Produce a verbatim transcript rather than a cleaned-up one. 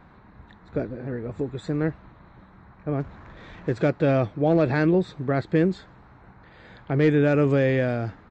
It's got, there we go, focus in there. Come on. It's got the walnut handles, brass pins. I made it out of a uh,